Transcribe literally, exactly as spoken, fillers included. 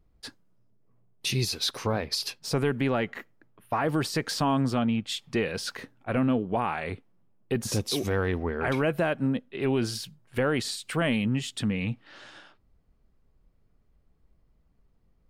Jesus Christ. So there'd be like five or six songs on each disc. I don't know why. It's That's very weird. I read that and it was very strange to me.